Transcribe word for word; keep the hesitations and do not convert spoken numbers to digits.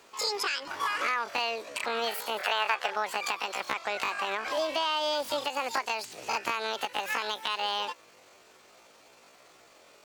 cinci ani. Au, pe cum este creată bursa cea pentru facultate, nu? Ideea este interesantă, poate ajuta anumite persoane care